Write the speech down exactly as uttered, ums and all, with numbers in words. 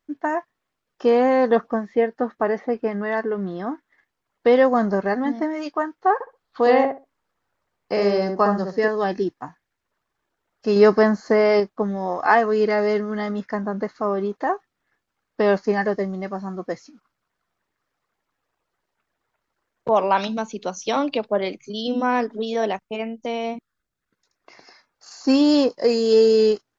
cuenta que los conciertos parece que no eran lo mío, pero cuando Mm, realmente me di cuenta fue eh, cuando fui a Dua Lipa, que yo pensé como, ay, voy a ir a ver una de mis cantantes favoritas, pero al final lo terminé pasando pésimo. por la misma situación, que por el clima, el ruido de la gente. Sí, y